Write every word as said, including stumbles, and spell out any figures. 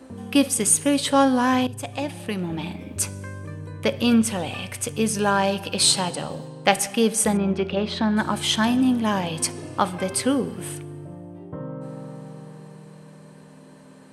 gives a spiritual light every moment. The intellect is like a shadow that gives an indication of shining light of the truth.